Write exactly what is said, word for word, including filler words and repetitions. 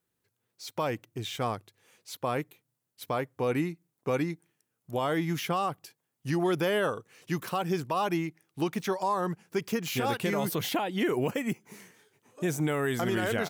Spike is shocked. Spike, Spike, buddy, buddy, why are you shocked? You were there. You caught his body. Look at your arm. The kid shot you. Yeah, the kid you. also shot you. What? He has no reason I mean, to be I shocked.